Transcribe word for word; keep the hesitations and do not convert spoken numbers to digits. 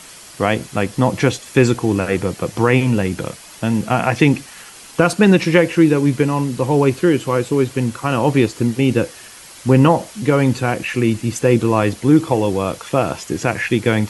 right? Like not just physical labor, but brain labor. And I, I think that's been the trajectory that we've been on the whole way through. It's why it's always been kind of obvious to me that we're not going to actually destabilize blue collar work first. It's actually going